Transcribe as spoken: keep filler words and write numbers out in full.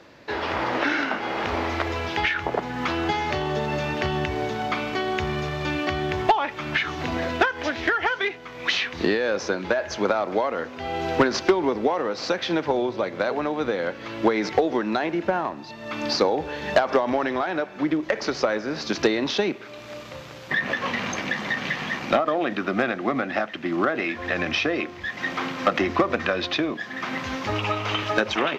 Boy, that was sure heavy. Yes, and that's without water. When it's filled with water, a section of hose like that one over there weighs over ninety pounds. So, after our morning lineup, we do exercises to stay in shape. Not only do the men and women have to be ready and in shape, but the equipment does too. That's right.